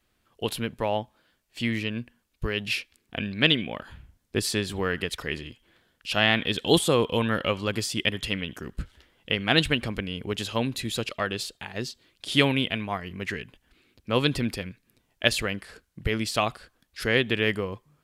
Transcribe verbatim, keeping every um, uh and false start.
Ultimate Brawl, Fusion, Bridge, and many more. This is where it gets crazy. Cheyenne is also owner of Legacy Entertainment Group, a management company which is home to such artists as Keone and Mari Madrid, Melvin Tim Tim, S-Rank, Bailey Sock, Trey Derego,